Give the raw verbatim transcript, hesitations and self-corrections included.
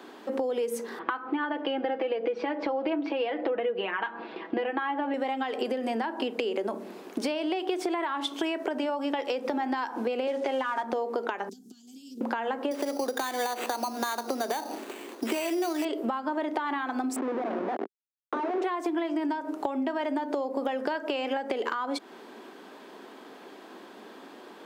Police അജ്ഞാത കേന്ദ്രത്തിൽ എത്തിച്ച് ചോദ്യം ചെയ്യൽ തുടരുകയാണ്. നിർണായക വിവരങ്ങൾ ഇതിൽ നിന്ന് കിട്ടിയിരുന്നു. ജയിലിലേക്ക് ചില രാഷ്ട്രീയ പ്രതിയോഗികൾ എത്തുമെന്ന വിലയിരുത്തലിലാണ് തോക്ക് കടന്നത്. പലരെയും കള്ളക്കേസിൽ കൊടുക്കാനുള്ള ശ്രമം നടത്തുന്നത് ജയിലിനുള്ളിൽ വകവരുത്താനാണെന്നും സൂചനയുണ്ട്. അയൽ രാജ്യങ്ങളിൽ നിന്ന് കൊണ്ടുവരുന്ന തോക്കുകൾക്ക് കേരളത്തിൽ ആവശ്യം